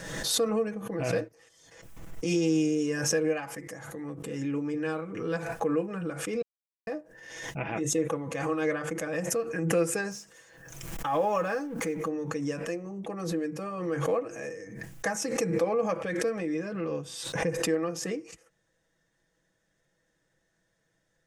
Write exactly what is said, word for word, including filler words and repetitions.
Son los únicos que me ah. sé. Y hacer gráficas, como que iluminar las columnas, la fila. Ajá. Y decir, como que haz una gráfica de esto. Entonces, ahora que como que ya tengo un conocimiento mejor, eh, casi que todos los aspectos de mi vida los gestiono así.